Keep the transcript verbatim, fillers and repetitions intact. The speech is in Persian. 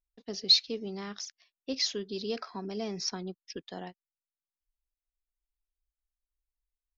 پزشکی بی‌نقص یک سوگیری کامل انسانی وجود دارد.